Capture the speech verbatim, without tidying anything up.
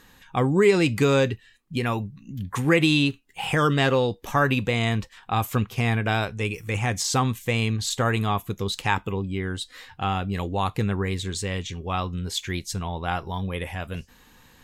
A really good, you know, gritty hair metal party band uh, from Canada. They they had some fame starting off with those Capitol years, uh, you know, Walk in the Razor's Edge and Wild in the Streets and all that, Long Way to Heaven.